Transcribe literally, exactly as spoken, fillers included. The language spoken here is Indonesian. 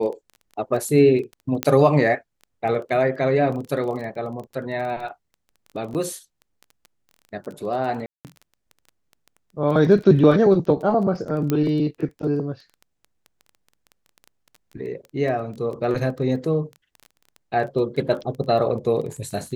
apa sih muter uang ya. Kalau kalau kalau ya muter uangnya. Kalau muternya bagus, dapat cuan ya. Oh, itu tujuannya untuk apa, Mas? Eh, beli kripto itu, Mas? Iya untuk kalau satunya tuh atau kita aku taruh untuk investasi.